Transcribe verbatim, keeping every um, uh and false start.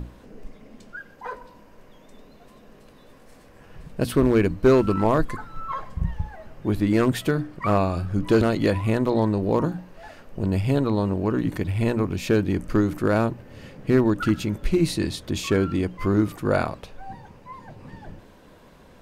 That's one way to build a mark with a youngster uh, who does not yet handle on the water. When they handle on the water, you could handle to show the approved route. Here we're teaching pieces to show the approved route.